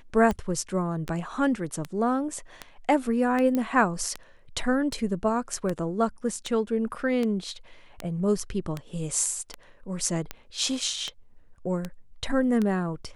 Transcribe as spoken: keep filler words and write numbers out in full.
Breath was drawn by hundreds of lungs. Every eye in the house turned to the box where the luckless children cringed, and most people hissed or said, "Shish," or "Turn them out."